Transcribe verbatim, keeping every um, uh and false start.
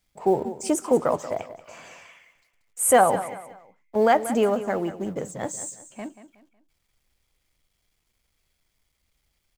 cool. She's a cool girl today. So let's deal with our weekly business. Okay.